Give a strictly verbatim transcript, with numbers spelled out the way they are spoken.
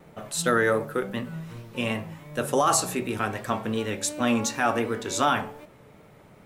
stereo equipment and the philosophy behind the company that explains how they were designed.